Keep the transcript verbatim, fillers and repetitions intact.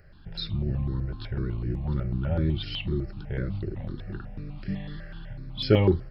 more momentarily on a nice smooth path around here. So